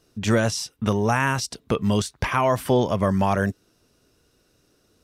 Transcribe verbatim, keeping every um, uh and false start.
dress the last but most powerful of our modern